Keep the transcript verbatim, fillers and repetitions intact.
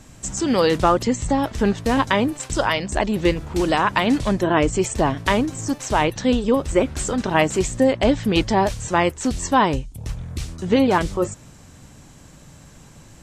zu null Bautista, fünfter eins zu eins Advincula, einunddreißigster eins zu zwei Trio, sechsunddreißigster Elfmeter, zwei zu zwei Viljampus.